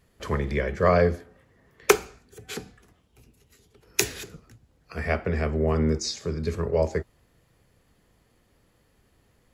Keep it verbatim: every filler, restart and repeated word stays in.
twenty D I drive. I happen to have one that's for the different wall thickness.